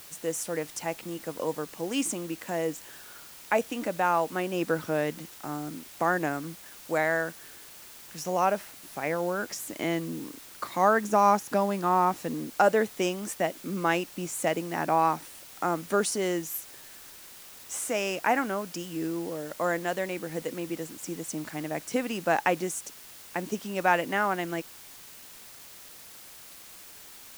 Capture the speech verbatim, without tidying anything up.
this sort of technique of over-policing, because I think about my neighborhood, um, Barnum, where there's a lot of fireworks and car exhaust going off and other things that might be setting that off, um, versus, say, I don't know, D U or, or another neighborhood that maybe doesn't see the same kind of activity. But I just, I'm thinking about it now and I'm like,